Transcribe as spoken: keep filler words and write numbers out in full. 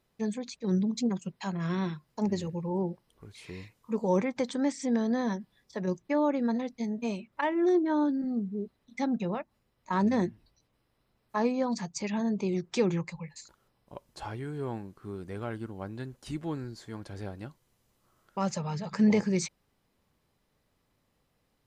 는 솔직히 운동 신경 좋잖아, 음, 상대적으로. 그렇지. 그리고 어릴 때 좀 했으면은 진짜 몇 개월이면 할 텐데 빠르면 뭐 이, 삼 개월? 나는 음. 자유형 자체를 하는데 육 개월 이렇게 걸렸어. 어, 자유형 그 내가 알기로 완전 기본 수영 자세 아니야? 맞아, 맞아. 근데 어, 그게